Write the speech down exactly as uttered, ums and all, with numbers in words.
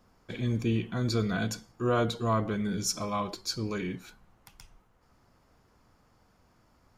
In the Undernet, Red Robin is allowed to leave.